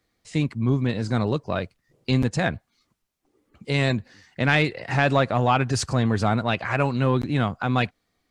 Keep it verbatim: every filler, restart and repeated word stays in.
think movement is going to look like in the ten. And, and I had like a lot of disclaimers on it. Like, I don't know, you know, I'm like,